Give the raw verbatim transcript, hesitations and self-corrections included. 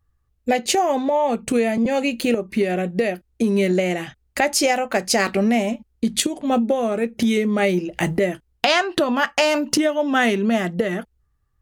Laco mo otweyo anyogi kilo pyera adek inge lela ka cito ka catone icuk ma bore tye mail adek ento ma en tyeko mail me adek